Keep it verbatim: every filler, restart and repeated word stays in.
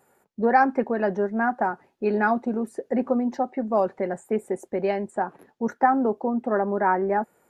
Durante quella giornata il Nautilus ricominciò più volte la stessa esperienza urtando contro la muraglia